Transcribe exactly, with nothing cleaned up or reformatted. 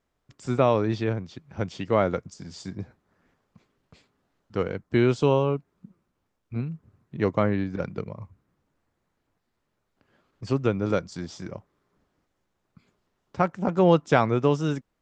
知道了一些很奇很奇怪的冷知识。对，比如说，嗯，有关于人的吗？你说人的冷知识哦，他他跟我讲的都是